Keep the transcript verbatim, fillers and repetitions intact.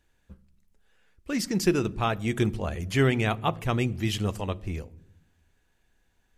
Please consider the part you can play during our upcoming Visionathon appeal.